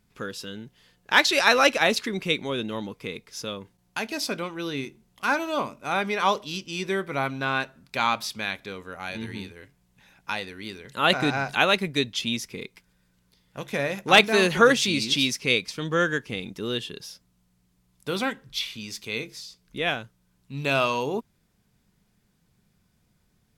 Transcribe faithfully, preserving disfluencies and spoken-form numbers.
person. Actually, I like ice cream cake more than normal cake, so... I guess I don't really... I don't know. I mean, I'll eat either, but I'm not gobsmacked over either, mm-hmm. either. Either, either. I like, uh, good, I like a good cheesecake. Okay. Like the Hershey's cheese. cheesecakes from Burger King. Delicious. Those aren't cheesecakes. Yeah. No.